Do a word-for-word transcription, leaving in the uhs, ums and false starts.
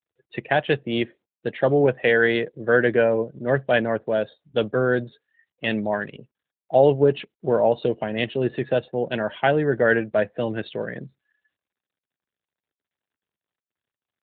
To Catch a Thief, The Trouble with Harry, Vertigo, North by Northwest, The Birds, and Marnie, all of which were also financially successful and are highly regarded by film historians.